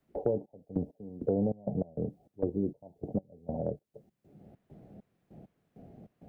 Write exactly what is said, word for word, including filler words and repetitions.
torch had been seen burning at night was the accomplishment of knowledge.